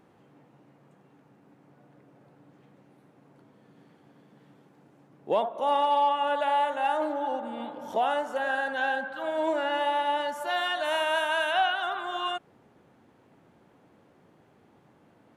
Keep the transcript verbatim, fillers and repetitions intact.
وقال لهم خزنتها سلام